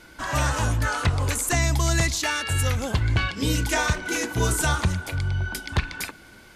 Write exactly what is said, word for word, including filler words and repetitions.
The same bullet shots, me can't keep us out.